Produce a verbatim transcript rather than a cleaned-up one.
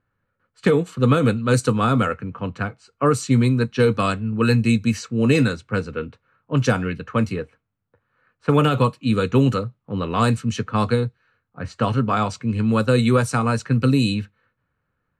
Still, for the moment, most of my American contacts are assuming that Joe Biden will indeed be sworn in as president on January the twentieth. So when I got Ivo Daalder on the line from Chicago, I started by asking him whether U S allies can believe